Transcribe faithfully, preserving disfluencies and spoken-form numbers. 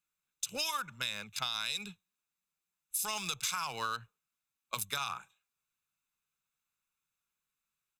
toward mankind from the power of God.